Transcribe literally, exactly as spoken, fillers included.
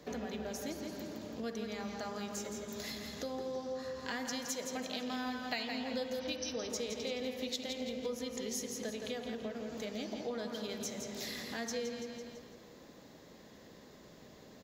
તમારી પાસે વધીને આવતા હોય છે. તો આ જે છે પણ એમાં ટાઈમ મુદત ફિક્સ હોય છે એટલે એને ફિક્સ ટાઈમ ડિપોઝિટ રિસિપ્ટ તરીકે આપણે પણ તેને ઓળખીએ છીએ. આ જે